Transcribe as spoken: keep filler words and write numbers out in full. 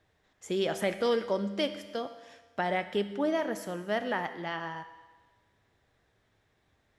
¿sí? O sea, todo el contexto para que pueda resolver la, la,